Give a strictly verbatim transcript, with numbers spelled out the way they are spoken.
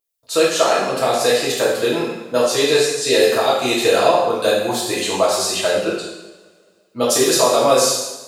Zeugschein und tatsächlich stand drin Mercedes C L K G T R und dann wusste ich, um was es sich handelt. Mercedes war damals